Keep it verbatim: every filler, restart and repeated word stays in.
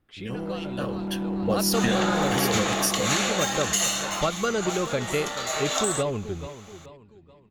నీటి మట్టం పద్మ నదిలో కంటే ఎక్కువగా ఉంటుంది.